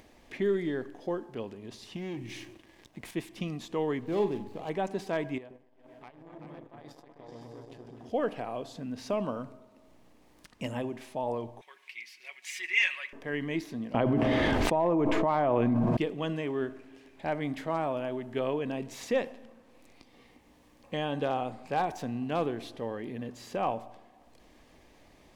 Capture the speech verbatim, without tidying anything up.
Superior Court building, this huge, like fifteen-story building. So I got this idea. I rode my bicycle over to the courthouse in the summer, and I would follow court cases. I would sit in like Perry Mason. You know, I would follow a trial and get when they were having trial, and I would go and I'd sit. And uh, that's another story in itself.